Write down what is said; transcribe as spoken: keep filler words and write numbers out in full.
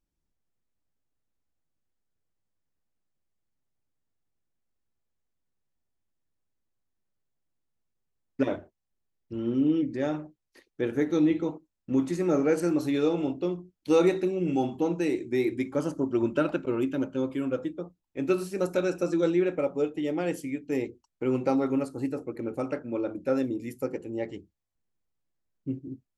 Claro. Mm, ya. Perfecto, Nico. Muchísimas gracias, nos ha ayudado un montón. Todavía tengo un montón de, de, de cosas por preguntarte, pero ahorita me tengo que ir un ratito. Entonces, si más tarde estás igual libre para poderte llamar y seguirte preguntando algunas cositas, porque me falta como la mitad de mi lista que tenía aquí.